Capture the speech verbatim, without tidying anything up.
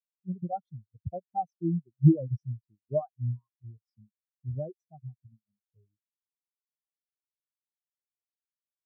Introduction, the podcast series that you are listening to right now with some great stuff happening on the feed.